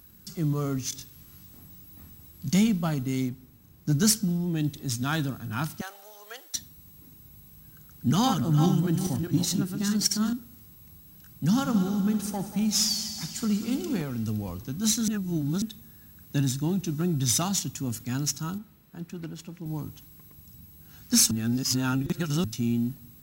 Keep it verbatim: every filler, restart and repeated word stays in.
emerged day by day that this movement is neither an Afghan movement, nor a movement for peace in Afghanistan, nor a movement for peace actually anywhere in the world, that this is a movement that is going to bring disaster to Afghanistan and to the rest of the world. This